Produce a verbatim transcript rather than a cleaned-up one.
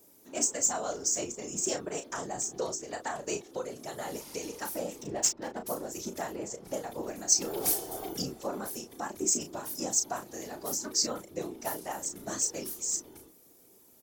Este sábado seis de diciembre a las dos de la tarde por el canal Telecafé y las plataformas digitales de la Gobernación. Infórmate, participa y haz parte de la construcción de un Caldas más feliz.